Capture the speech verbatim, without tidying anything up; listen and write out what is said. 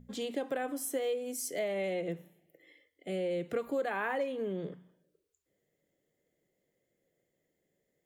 dica para vocês é, é, procurarem